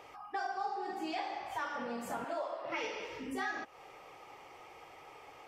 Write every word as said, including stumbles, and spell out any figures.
đầu câu thừa chia sau phần nhìn xóm lộ hay răng